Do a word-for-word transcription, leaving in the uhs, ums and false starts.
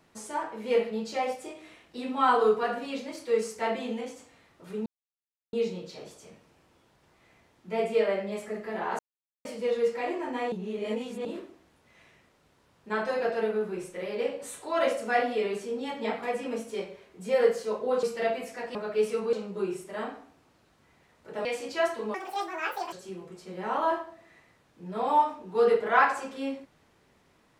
в верхней части и малую подвижность, то есть стабильность в нижней части. Доделаем несколько раз. Удерживать колено на линии, на той, которую вы выстроили. Скорость варьируйте, нет необходимости делать все очень торопиться, как, как если вы очень быстро. Потому что я сейчас то может, его потеряла, но годы практики